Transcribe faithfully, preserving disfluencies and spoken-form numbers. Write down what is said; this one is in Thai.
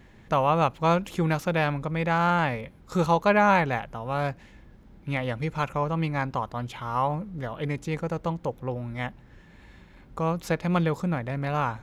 แต่ว่าแบบก็คิวนักแสดงมันก็ไม่ได้คือเขาก็ได้แหละแต่ว่าเนี่ยอย่างพี่พัดเขาต้องมีงานต่อตอนเช้าเดี๋ยว energy ก็จะต้องตกลงเงี้ยก็เซตให้มันเร็วขึ้นหน่อยได้ไหมล่ะ